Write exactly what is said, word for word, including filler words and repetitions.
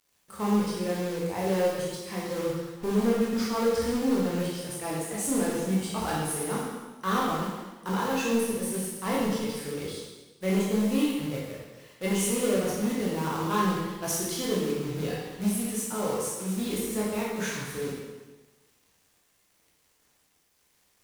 komm, ich will dann eine geile, richtig kalte Holunderblütenschorle trinken und dann möchte ich was Geiles essen, weil das liebe ich auch alles sehr. Aber am allerschönsten ist es eigentlich für mich, wenn ich den Weg entdecke. Wenn ich sehe, was blüht denn da am Rand, was für Tiere leben hier, wie sieht es aus, wie ist dieser Berg beschaffen,